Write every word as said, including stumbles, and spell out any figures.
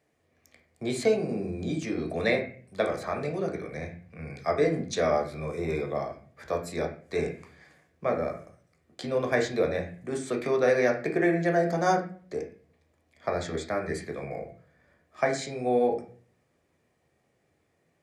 にせんにじゅうごねん、だからさんねんごだけどね、うん、アベンジャーズの映画がふたつやって、まだ昨日の配信ではね、ルッソ兄弟がやってくれるんじゃないかなって話をしたんですけども、配信後